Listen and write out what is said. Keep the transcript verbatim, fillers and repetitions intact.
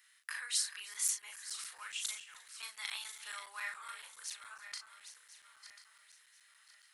Cursed be the smith who forged it, and the anvil whereon it was wrought.